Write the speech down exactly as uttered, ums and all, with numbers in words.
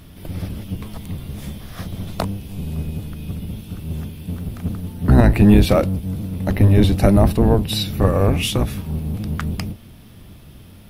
I can use that. I can use the tin afterwards for other stuff.